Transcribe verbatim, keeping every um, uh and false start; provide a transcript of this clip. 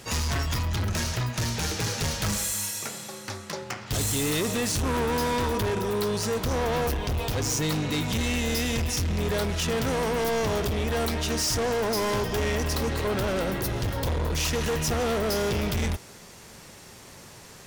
اگه به زور روزگار از زندگیت میرم کنار، میرم که ثابت بکنم عاشقتم.